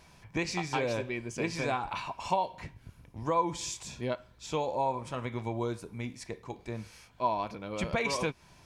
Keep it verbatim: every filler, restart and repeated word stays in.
This is actually uh, mean the same This thing. is a hock roast. Yeah. Sort of. I'm trying to think of the words that meats get cooked in. Oh, I don't know. Uh, based